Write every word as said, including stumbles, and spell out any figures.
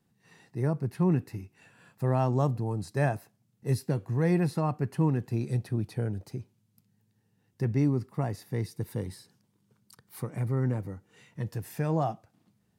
The opportunity for our loved one's death is the greatest opportunity into eternity, to be with Christ face to face forever and ever, and to fill up